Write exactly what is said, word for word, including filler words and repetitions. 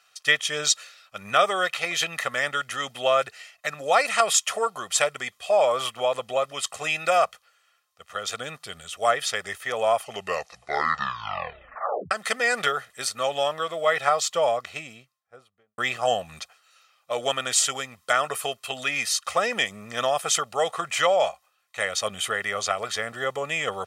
stitches. Another occasion, Commander drew blood, and White House tour groups had to be paused while the blood was cleaned up. The president and his wife say they feel awful about the biting. I'm Commander is no longer the White House dog. He has been rehomed. A woman is suing Bountiful Police, claiming an officer broke her jaw. K S L News Radio's Alexandria Bonilla reports.